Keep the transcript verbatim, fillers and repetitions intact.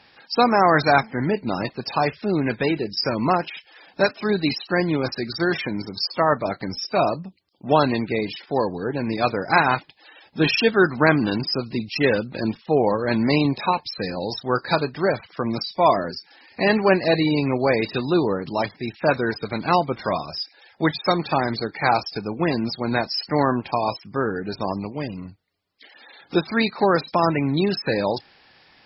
Some hours after midnight, the typhoon abated so much that through the strenuous exertions of Starbuck and Stubb, one engaged forward and the other aft, the shivered remnants of the jib and fore and main topsails were cut adrift from the spars, and went eddying away to leeward like the feathers of an albatross, which sometimes are cast to the winds when that storm-tossed bird is on the wing. The three corresponding new sails